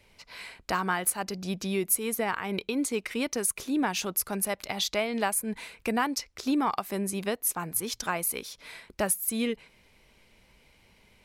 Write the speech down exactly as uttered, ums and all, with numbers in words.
Damals hatte die Diözese ein integriertes Klimaschutzkonzept erstellen lassen, genannt Klimaoffensive zwanzig dreißig. Das Ziel: